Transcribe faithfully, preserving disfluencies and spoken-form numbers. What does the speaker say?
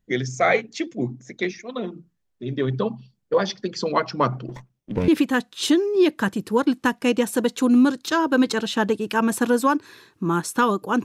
Ele sai, tipo, se questionando, entendeu? Então, eu acho que tem que ser um ótimo ator. የፊታችን የካቲት ወር ልታካሄድ ያሰበችውን ምርጫ በመጨረሻ ደቂቃ መሰረዟን ማስታወቋን